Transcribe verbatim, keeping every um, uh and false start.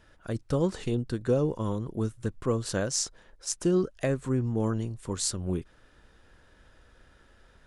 I told him to go on with the process still every morning for some weeks.